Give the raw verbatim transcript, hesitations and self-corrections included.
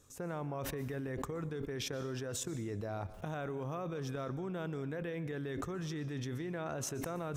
سنا مافی گل کرد پیش روژا سوریه ده. هروها بجداربونا نونرین گل کرد جید جوینا استانا